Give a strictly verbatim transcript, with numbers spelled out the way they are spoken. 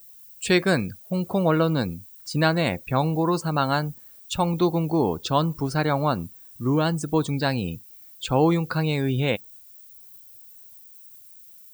최근 홍콩 언론은 지난해 병고로 사망한 청도군구 전 부사령원 루안즈보 중장이 저우융캉에 의해